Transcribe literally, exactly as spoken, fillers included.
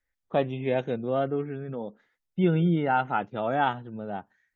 会计学很多都是那种定义呀、法条呀什么的，